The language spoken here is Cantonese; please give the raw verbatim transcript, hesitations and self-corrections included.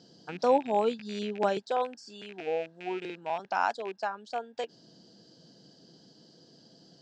都可以為裝置和互聯網打造嶄新的